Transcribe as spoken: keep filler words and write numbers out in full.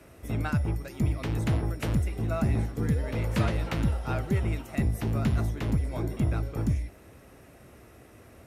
The amount of people that you meet on this conference in particular is really, really exciting, uh, really intense, but that's really what you want. You need that push.